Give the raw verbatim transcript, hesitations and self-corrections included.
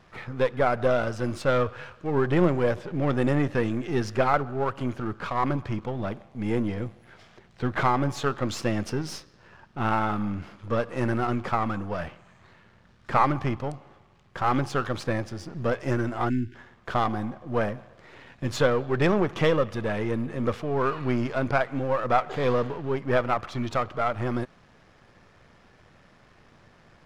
that God does. And so what we're dealing with more than anything is God working through common people like me and you, through common circumstances, um, but in an uncommon way. Common people, common circumstances, but in an uncommon way. And so we're dealing with Caleb today, and, and before we unpack more about Caleb, we, we have an opportunity to talk about him.